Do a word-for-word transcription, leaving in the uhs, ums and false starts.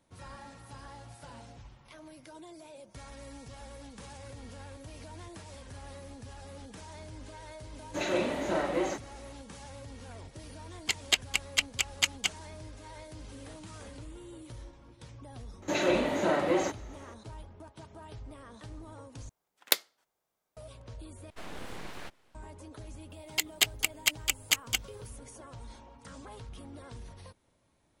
Fire, fire, fire, and we're gonna let it burn, burn, burn, burn. We're gonna let it burn, burn, burn, burn, burn. Train service. Burn, burn, burn. We're gonna let it burn, burn, burn, burn. You don't wanna leave, no. Train service. Now, right, right, right now. And what we see is that acting crazy, getting loco till the lights out. Music's on, I'm waking up.